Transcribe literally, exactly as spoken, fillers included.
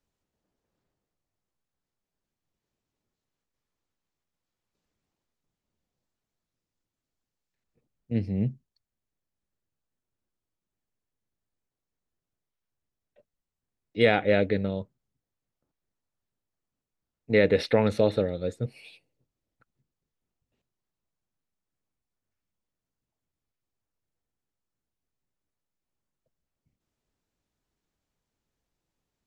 Mhm. Ja, ja, genau. Ja, der Strong Sorcerer, weißt du?